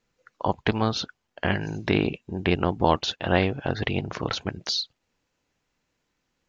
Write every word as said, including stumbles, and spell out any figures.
Optimus and the Dinobots arrive as reinforcements.